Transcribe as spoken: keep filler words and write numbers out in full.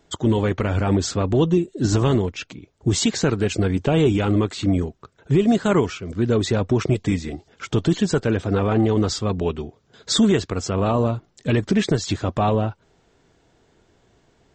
У новай праграмы «Свабоды» «Званочкі». Усіх сардэчна вітае Ян Максімюк. Вельмі харошым выдаўся апошні тыдзень, што тычыцца тэлефанаванняў на свабоду. Сувязь працавала, электрычнасці хапала.